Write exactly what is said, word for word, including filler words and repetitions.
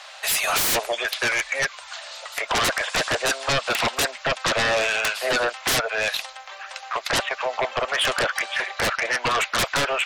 Como este decir, que con la que está cayendo de momento para el Día del Padre, fue casi fue un compromiso que, adqu que adquirimos los plateros